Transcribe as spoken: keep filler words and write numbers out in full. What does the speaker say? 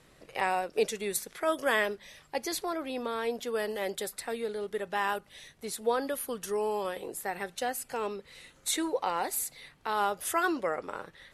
uh, introduce the program, I just want to remind you and, and just tell you a little bit about these wonderful drawings that have just come to us uh, from Burma.